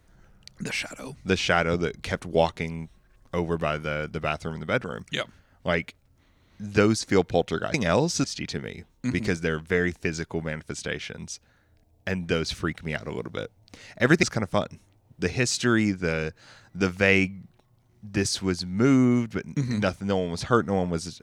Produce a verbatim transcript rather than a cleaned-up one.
The shadow. The shadow that kept walking over by the, the bathroom and the bedroom. Yep. Like, those feel poltergeist. Everything else is to me mm-hmm. because they're very physical manifestations, and those freak me out a little bit. Everything's kind of fun. The history, the the vague, this was moved, but mm-hmm. nothing. No one was hurt. No one was